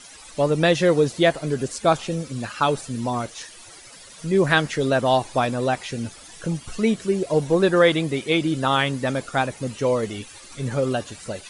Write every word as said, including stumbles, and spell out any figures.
While the measure was yet under discussion in the House in March, New Hampshire led off by an election completely obliterating the eighty-nine Democratic majority in her legislature.